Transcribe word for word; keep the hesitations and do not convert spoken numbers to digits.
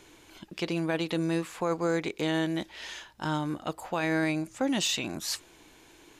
getting ready to move forward in um, acquiring furnishings.